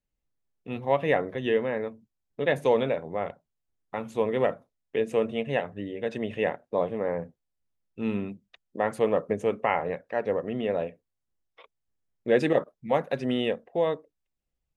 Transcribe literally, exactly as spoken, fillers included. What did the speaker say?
อืมเพราะว่าขยะมันก็เยอะมากเนาะตั้งแต่โซนนั่นแหละผมว่าบางโซนก็แบบเป็นโซนทิ้งขยะพอดีก็จะมีขยะลอยขึ้นมาอืมบางโซนแบบเป็นโซนป่าเนี่ยก็อาจจะแบบไม่มีอะไรหรืออาจจะแบบผมว่าอาจจะมีแบบพวก